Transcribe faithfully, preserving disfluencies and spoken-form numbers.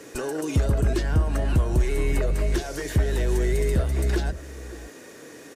Low, yeah, but now I'm on my way up. I've been feeling way up.